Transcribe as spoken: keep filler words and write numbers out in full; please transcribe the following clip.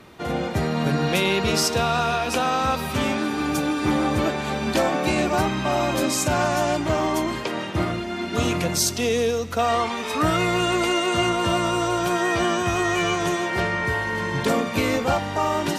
When maybe stars are few, don't give up on us, I know we can still come through. Don't give up on us.